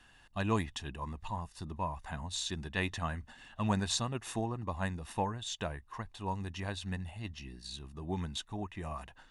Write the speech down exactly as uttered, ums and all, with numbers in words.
I loitered on the path to the bathhouse in the daytime, and when the sun had fallen behind the forest, I crept along the jasmine hedges of the woman's courtyard,